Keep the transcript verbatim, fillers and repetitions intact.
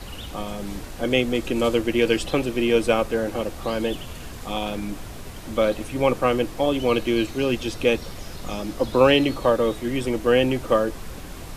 Um, I may make another video. There's tons of videos out there on how to prime it. Um, but if you want to prime it, all you want to do is really just get um, a brand new cart. Or if you're using a brand new cart,